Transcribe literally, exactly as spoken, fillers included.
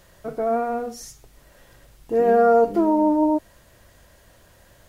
Gast, der du